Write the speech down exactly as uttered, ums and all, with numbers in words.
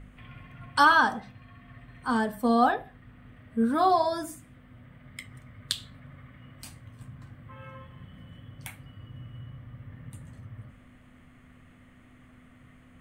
R. R for rose.